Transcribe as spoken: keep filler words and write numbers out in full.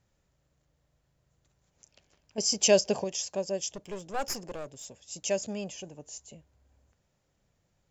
А сейчас ты хочешь сказать что плюс двадцать градусов сейчас меньше двадцати